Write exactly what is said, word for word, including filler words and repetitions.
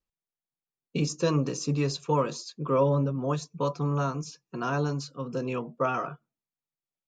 Eastern deciduous forests grow on the moist bottomlands and islands of the Niobrara.